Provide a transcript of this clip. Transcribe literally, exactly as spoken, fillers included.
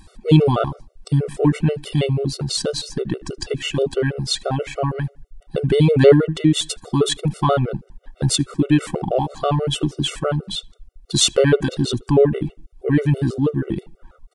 Meanwhile, the unfortunate king was necessitated to take shelter in the Scottish army, and being there reduced to close confinement and secluded from all commerce with his friends, despaired that his authority, or even his liberty,